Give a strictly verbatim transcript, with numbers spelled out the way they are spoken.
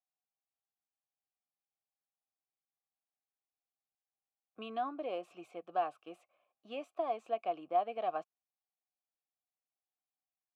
Mi nombre es Lisette Vázquez y esta es la calidad de grabación.